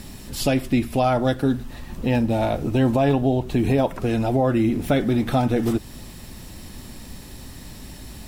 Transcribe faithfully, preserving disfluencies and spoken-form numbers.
safety fly record, and uh, they're available to help, and I've already, in fact, been in contact with